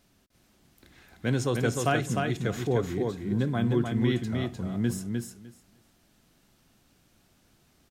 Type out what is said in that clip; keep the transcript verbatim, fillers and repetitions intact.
Wenn es aus Wenn der es Zeichnung aus der nicht hervorgeht, hervorgeht, nimm ein Multimeter, Multimeter und miss, miss